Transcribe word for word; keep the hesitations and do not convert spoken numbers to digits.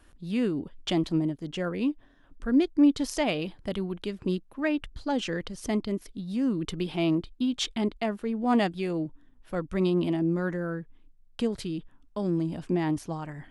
You, gentlemen of the jury, permit me to say that it would give me great pleasure to sentence you to be hanged, each and every one of you, for bringing in a murderer guilty only of manslaughter.